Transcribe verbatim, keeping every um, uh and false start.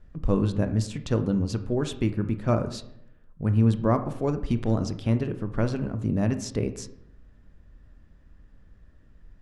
opposed that Mister Tilden was a poor speaker because, when he was brought before the people as a candidate for President of the United States,